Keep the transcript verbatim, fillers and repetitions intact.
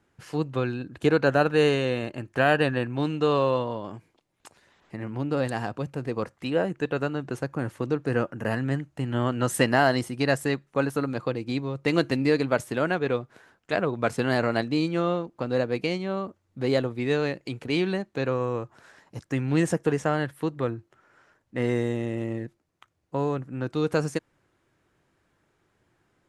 Fútbol. Quiero tratar de entrar en el mundo, en el mundo de las apuestas deportivas. Y estoy tratando de empezar con el fútbol, pero realmente no, no sé nada, ni siquiera sé cuáles son los mejores equipos. Tengo entendido que el Barcelona, pero claro, Barcelona de Ronaldinho, cuando era pequeño, veía los videos eh, increíbles, pero estoy muy desactualizado en el fútbol. Eh, oh, no, tú estás haciendo.